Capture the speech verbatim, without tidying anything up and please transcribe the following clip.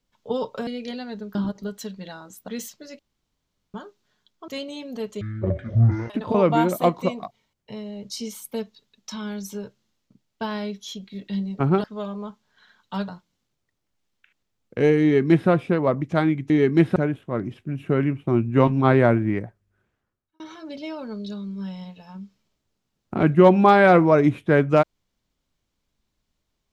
O öyle gelemedim, rahatlatır biraz da. Resim müzik ama deneyeyim dedim. Yani o Olabilir. bahsettiğin Akla... e, cheese step tarzı belki hani Aha. kıvama aga. Ee, mesela şey var. Bir tane e, metalist var. İsmini söyleyeyim sana. John Mayer diye. Aha, biliyorum John Mayer'ı. Ha, John Mayer var işte.